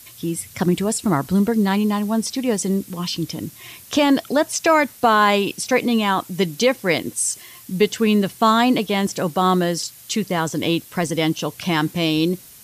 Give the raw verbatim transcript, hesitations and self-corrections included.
He's coming to us from our Bloomberg ninety-nine point one studios in Washington. Ken, let's start by straightening out the difference between the fine against Obama's two thousand eight presidential campaign